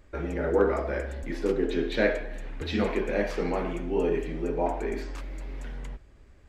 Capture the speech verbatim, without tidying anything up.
You ain't gotta worry about that. You still get your check, but you don't get the extra money you would if you live off base.